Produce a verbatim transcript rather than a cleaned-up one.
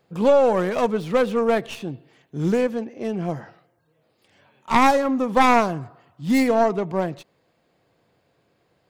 glory of His resurrection living in her. I am the vine, ye are the branches.